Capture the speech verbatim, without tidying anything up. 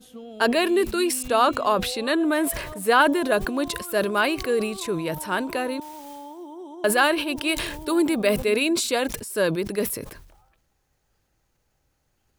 اگر نہٕ تُہۍ سٹاک آپشنن منٛز زیادٕ رقمٕچ سرمایہِ کٲری چھِو یژھان کٔرٕنۍ، بازار ہیٚکہِ تُہنٛدِ بہترین شرط ثٲبت گٔژھتھ۔